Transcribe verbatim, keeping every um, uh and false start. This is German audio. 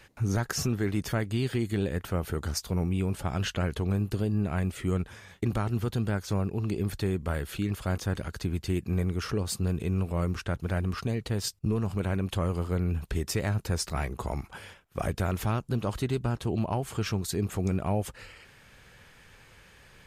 Sachsen will die zwei G Regel etwa für Gastronomie und Veranstaltungen drinnen einführen. In Baden-Württemberg sollen Ungeimpfte bei vielen Freizeitaktivitäten in geschlossenen Innenräumen statt mit einem Schnelltest nur noch mit einem teureren P C R-Test reinkommen. Weiter an Fahrt nimmt auch die Debatte um Auffrischungsimpfungen auf.